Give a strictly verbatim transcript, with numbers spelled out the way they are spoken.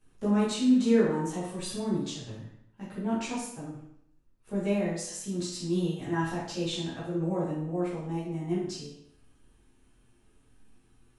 Though my two dear ones had forsworn each other, I could not trust them, for theirs seemed to me an affectation of a more than mortal magnanimity.